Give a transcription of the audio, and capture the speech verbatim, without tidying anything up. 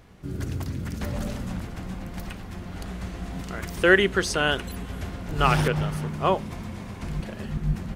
Alright, thirty percent, not good enough for... Oh. Okay.